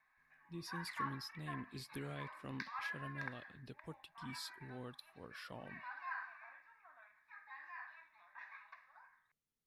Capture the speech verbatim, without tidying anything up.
This instrument's name is derived from "charamela", the Portuguese word for shawm.